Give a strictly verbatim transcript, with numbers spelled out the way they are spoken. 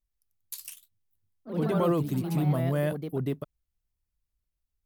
ụdị gbara okirikiri ma nwee ụdị